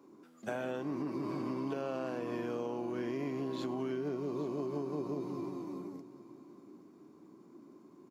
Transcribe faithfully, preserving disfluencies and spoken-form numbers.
And I always will.